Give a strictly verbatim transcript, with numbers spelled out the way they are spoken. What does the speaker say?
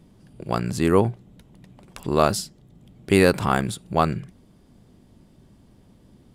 one, zero plus beta times one.